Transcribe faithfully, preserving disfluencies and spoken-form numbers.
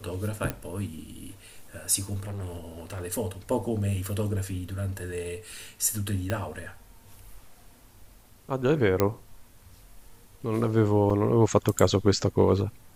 fotografa e poi eh, si comprano tale foto, un po' come i fotografi durante le sedute di laurea. Ah, già è vero. Non avevo, non avevo fatto caso a questa cosa.